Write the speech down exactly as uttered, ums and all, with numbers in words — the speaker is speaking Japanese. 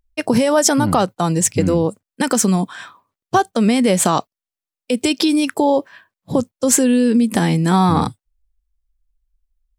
結構平和じゃなかったんですけど、うん、なんかそのパッと目でさ絵的にこうホッとするみたいな